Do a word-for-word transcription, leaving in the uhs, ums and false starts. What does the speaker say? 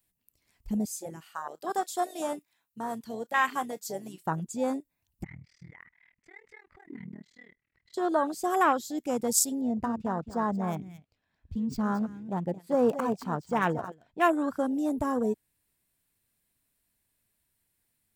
他们写了好多的春联，满头大汗的整理房间。但是啊，真正困难的是这龙虾老师给的新年大挑战呢。平常两个最爱吵架了，要如何面带微